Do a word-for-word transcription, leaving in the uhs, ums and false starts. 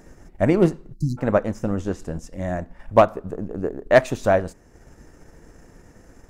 And he was talking about insulin resistance and about the, the, the exercises.